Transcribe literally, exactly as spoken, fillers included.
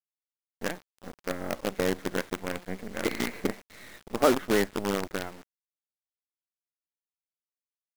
Yeah, that's uh, a very progressive way of thinking about it. Well, hopefully if the world um,